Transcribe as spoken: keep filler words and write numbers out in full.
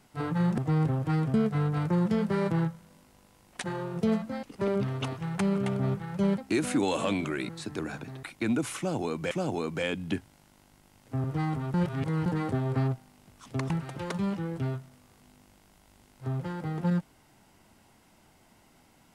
If you're hungry, said the rabbit, in the flower bed. Flower bed.